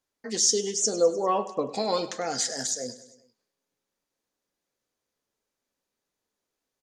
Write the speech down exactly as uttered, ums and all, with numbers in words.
largest cities in the world for corn processing.